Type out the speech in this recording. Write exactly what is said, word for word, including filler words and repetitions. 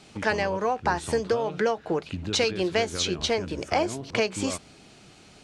că în Europa sunt două blocuri, cei din vest și cei din est, că există